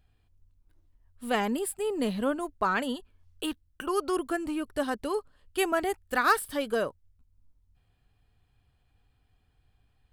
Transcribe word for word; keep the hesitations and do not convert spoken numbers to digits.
વેનિસની નહેરોનું પાણી એટલું દુર્ગંધયુક્ત હતું કે મને ત્રાસ થઈ ગયો.